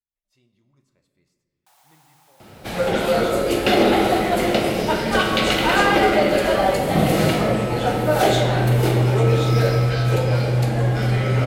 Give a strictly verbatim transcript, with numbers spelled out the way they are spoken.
til en juletræsfest. Men vi får